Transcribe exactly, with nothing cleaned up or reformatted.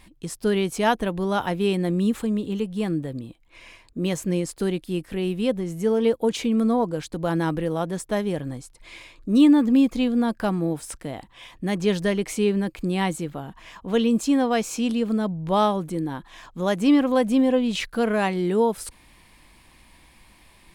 История театра была овеяна мифами и легендами. Местные историки и краеведы сделали очень много, чтобы она обрела достоверность. Нина Дмитриевна Комовская, Надежда Алексеевна Князева, Валентина Васильевна Балдина, Владимир Владимирович Королев.